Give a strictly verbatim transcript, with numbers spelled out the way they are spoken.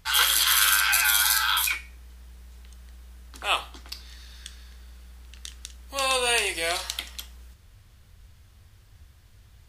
Oh. Well, there you go.